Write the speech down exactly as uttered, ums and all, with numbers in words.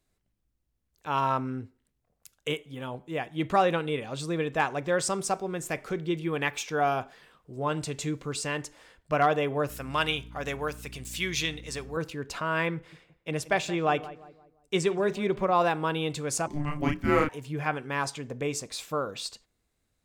Um, it, you know, yeah, you probably don't need it. I'll just leave it at that. Like there are some supplements that could give you an extra one to two percent, but are they worth the money? Are they worth the confusion? Is it worth your time? And especially like, is it worth you to put all that money into a supplement like that if you haven't mastered the basics first?